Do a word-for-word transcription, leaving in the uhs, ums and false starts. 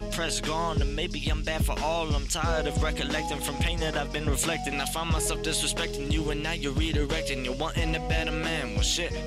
Press gone, and maybe I'm bad for all. I'm tired of recollecting from pain that I've been reflecting. I find myself disrespecting you, and now you're redirecting. You're wanting a better man, well shit,